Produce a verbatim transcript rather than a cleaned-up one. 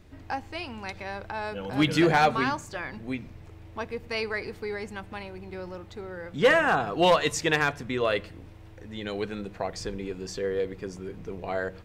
a thing, like a, a, yeah, we a, do a have milestone. We, we like if they if we raise enough money, we can do a little tour. Of yeah, well, it's gonna have to be like, you know, within the proximity of this area because the the wire.